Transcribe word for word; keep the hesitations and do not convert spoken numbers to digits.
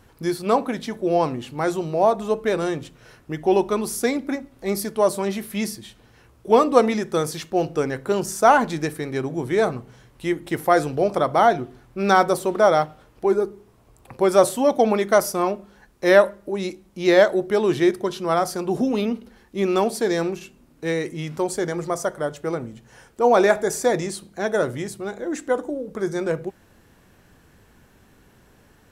Isso, não critico homens, mas o modus operandi, me colocando sempre em situações difíceis. Quando a militância espontânea cansar de defender o governo, que, que faz um bom trabalho, nada sobrará, pois a, pois a sua comunicação é o, e é o pelo jeito continuará sendo ruim e não seremos, é, e então seremos massacrados pela mídia. Então o alerta é seríssimo, é gravíssimo, né? Eu espero que o presidente da República